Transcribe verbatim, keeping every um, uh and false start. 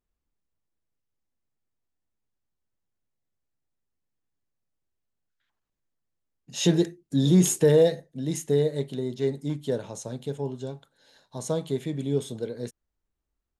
Şimdi listeye listeye ekleyeceğin ilk yer Hasankeyf olacak. Hasankeyf'i biliyorsundur.